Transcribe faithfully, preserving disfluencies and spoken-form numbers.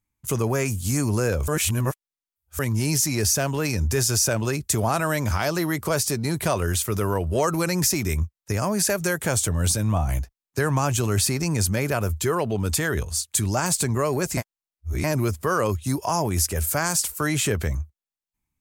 For the way you live. From easy assembly and disassembly to honoring highly requested new colors for their award-winning seating, they always have their customers in mind. Their modular seating is made out of durable materials to last and grow with you. And with Burrow, you always get fast, free shipping.